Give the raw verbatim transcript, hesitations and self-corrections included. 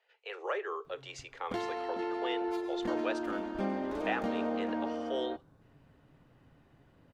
and writer of D C comics like Harley Quinn, All-Star Western, Batwing, and a whole